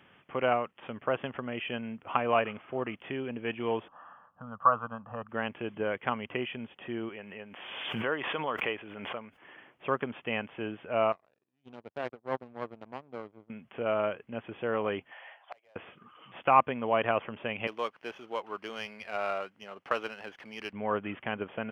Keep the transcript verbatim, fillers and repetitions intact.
put out some press information highlighting forty-two individuals whom the president had granted uh, commutations to in, in very similar cases in some circumstances. Uh, you know, the fact that Robin wasn't among those isn't uh, necessarily, I guess, stopping the White House from saying, hey, look, this is what we're doing. Uh, you know, the president has commuted more of these kinds of sentences